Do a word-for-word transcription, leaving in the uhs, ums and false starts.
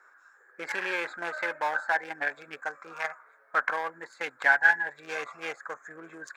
इसीलिए इसमें से बहुत सारी एनर्जी निकलती है। पेट्रोल में से ज़्यादा एनर्जी है, इसलिए इसको फ्यूल यूज़